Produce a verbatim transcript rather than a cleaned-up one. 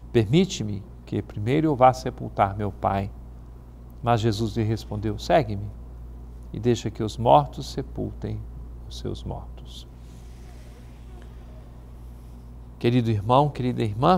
permite-me que primeiro eu vá sepultar meu pai. Mas Jesus lhe respondeu, segue-me e deixa que os mortos sepultem os seus mortos. Querido irmão, querida irmã,